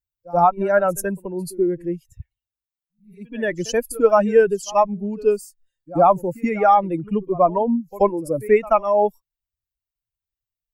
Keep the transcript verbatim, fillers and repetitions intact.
Da hat nie einer einen Cent von uns für gekriegt. Ich bin der Geschäftsführer hier des Schrabbengutes. Wir haben vor vier Jahren den Club übernommen, von unseren Vätern auch.